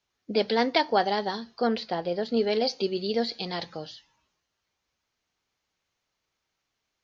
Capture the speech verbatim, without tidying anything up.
De planta cuadrada, consta de dos niveles divididos en arcos.